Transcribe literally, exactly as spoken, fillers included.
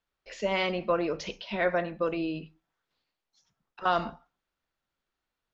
fix anybody or take care of anybody. Um,